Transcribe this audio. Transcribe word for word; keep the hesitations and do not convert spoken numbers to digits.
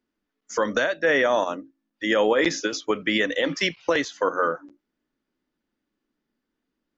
From that day on, the oasis would be an empty place for her.